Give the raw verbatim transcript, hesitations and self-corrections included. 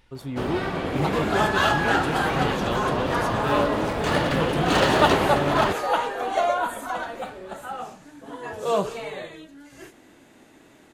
선수 이후로 어.